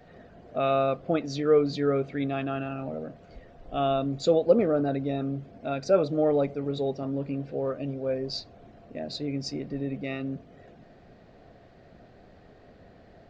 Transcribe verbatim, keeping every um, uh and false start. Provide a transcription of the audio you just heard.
uh, zero point zero zero three nine nine nine or whatever. Um, so let me run that again, because uh, that was more like the result I'm looking for anyways. Yeah, so you can see it did it again.